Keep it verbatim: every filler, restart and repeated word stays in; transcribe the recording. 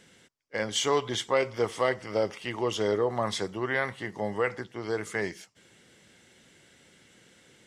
And so, despite the fact that he was a Roman centurion, he converted to their faith.